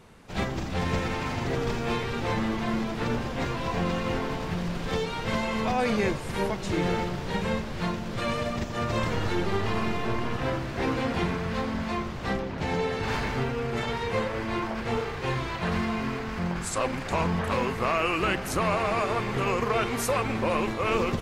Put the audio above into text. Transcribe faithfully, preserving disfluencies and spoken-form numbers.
Oh, you fuck you. Some talk of Alexander and some of her